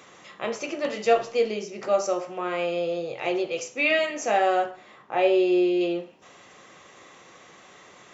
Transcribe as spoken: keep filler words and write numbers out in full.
I'm sticking to the job still is because of my I need experience uh I